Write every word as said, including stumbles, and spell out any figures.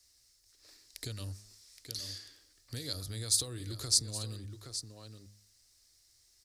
Genau, genau. Mega, mega Story. Ja, Lukas neun und Lukas neun und